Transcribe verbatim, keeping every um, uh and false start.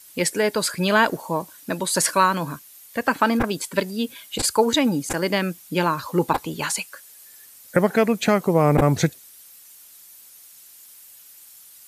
jestli je to schnilé ucho nebo seschlá noha. Teta Fanny navíc tvrdí, že z kouření se lidem dělá chlupatý jazyk. Eva Kadlčáková nám před